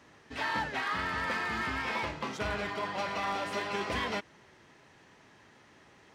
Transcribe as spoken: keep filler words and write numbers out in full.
Je ne comprends pas ce que tu me